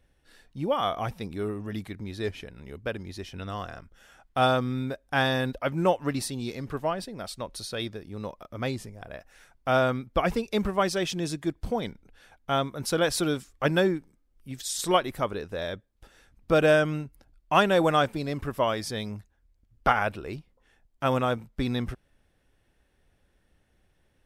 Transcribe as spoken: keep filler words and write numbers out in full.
You are. I think you're a really good musician. You're a better musician than I am. Um, and I've not really seen you improvising. That's not to say that you're not amazing at it. Um, but I think improvisation is a good point. Um, and so let's sort of, I know you've slightly covered it there, but um, I know when I've been improvising badly and when I've been improvising